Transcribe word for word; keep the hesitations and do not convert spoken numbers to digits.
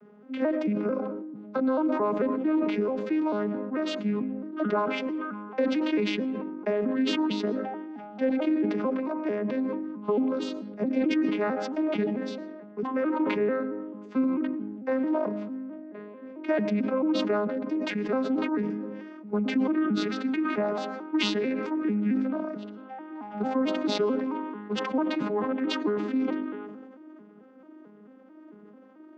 A nonprofit Hill Feline Rescue, Adoption, Education, and Resource Center dedicated to helping abandoned, homeless, and injured cats and kittens with medical care, food, and love. Cat Depot was founded in two thousand three when two hundred sixty-two cats were saved from being euthanized. The first facility was twenty-four hundred square feet